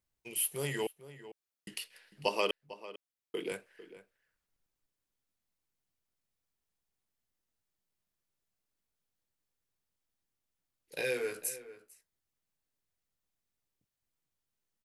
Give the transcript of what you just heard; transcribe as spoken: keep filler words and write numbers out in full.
üstüne yoğurt, bahar, bahar böyle. Böyle. Evet. Evet.